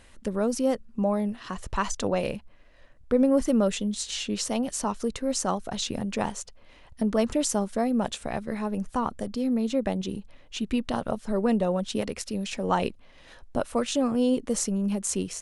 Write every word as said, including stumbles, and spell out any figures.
The roseate morn hath passed away. Brimming with emotion, she sang it softly to herself as she undressed, and blamed herself very much for ever having thought that dear Major Benjy. She peeped out of her window when she had extinguished her light, but fortunately the singing had ceased.